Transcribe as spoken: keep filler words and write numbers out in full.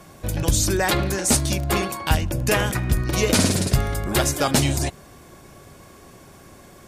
No slackness keeping I down, yeah. Rasta music.